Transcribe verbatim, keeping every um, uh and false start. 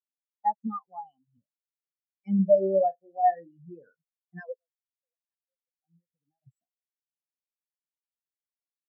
That's not why I'm here. And they were like, well, why are you here? And I was like, I'm here for the medicine.